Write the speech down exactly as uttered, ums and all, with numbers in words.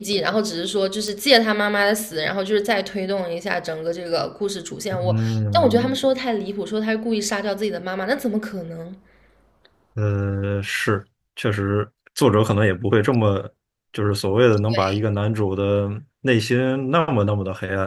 记，然后只是说就是借他妈妈的死，然后就是再推动一下整个这个故事主线。我，但我觉得他们嗯说的太离谱，说他是故意杀掉自己的妈妈，那怎么可能？呃，是，确实，作者可能也不会这么，就是所谓的能把一个男主的内心那么那么的黑暗。